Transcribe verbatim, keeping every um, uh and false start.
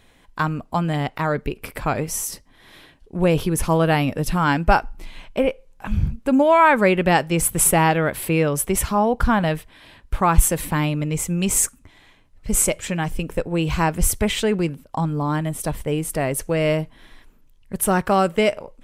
um, on the Arabic coast where he was holidaying at the time. But it, the more I read about this, the sadder it feels. This whole kind of price of fame and this misperception I think that we have, especially with online and stuff these days, where it's like, oh,